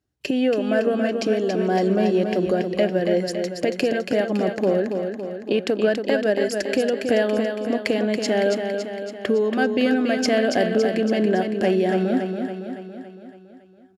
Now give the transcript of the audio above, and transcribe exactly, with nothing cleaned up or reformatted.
Ki yo ma rome tye lamal me ito got Everest pe kelo peko mapol, ito got Everest kelo peko mukene calo two mabino macalo adugi me nok pa yamo,